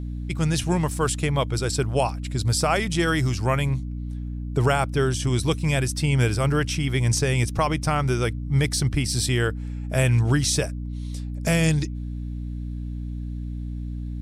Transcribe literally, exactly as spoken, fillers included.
When this rumor first came up, as I said, watch, because Masai Ujiri, who's running the Raptors, who is looking at his team that is underachieving and saying it's probably time to like mix some pieces here and reset. And